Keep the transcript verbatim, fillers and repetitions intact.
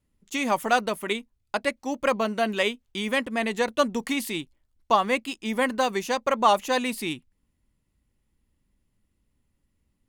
ਉੱਚੀ ਹਫੜਾ ਦਫੜੀ ਅਤੇ ਕੁਪ੍ਰਬੰਧਨ ਲਈ ਇਵੈਂਟ ਮੈਨੇਜਰ ਤੋਂ ਦੁਖੀ ਸੀ, ਭਾਵੇਂ ਕਿ ਇਵੈਂਟ ਦਾ ਵਿਸ਼ਾ ਪ੍ਰਭਾਵਸ਼ਾਲੀ ਸੀ